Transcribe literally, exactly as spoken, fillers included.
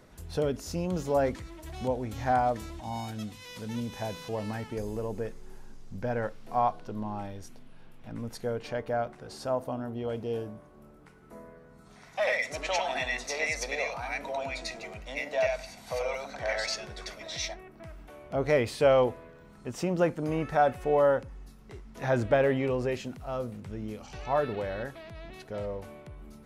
So it seems like what we have on the MiPad four might be a little bit better optimized. And let's go check out the cell phone review I did. Hey, it's Mitchell, and in today's video I'm going to do an in-depth photo comparison between the Xiaomi. Okay, so it seems like the MiPad four has better utilization of the hardware. Let's go